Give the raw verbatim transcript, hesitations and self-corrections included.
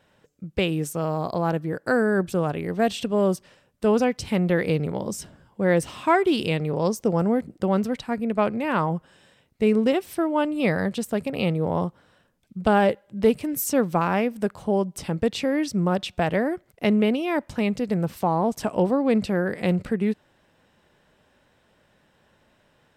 basil, a lot of your herbs, a lot of your vegetables, those are tender annuals. Whereas hardy annuals, the one we're the ones we're talking about now, they live for one year, just like an annual, but they can survive the cold temperatures much better. And many are planted in the fall to overwinter and produce.